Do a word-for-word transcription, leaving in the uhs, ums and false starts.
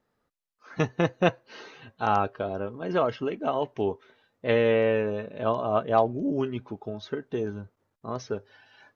Ah, cara, mas eu acho legal, pô. É, é, a- é algo único, com certeza. Nossa,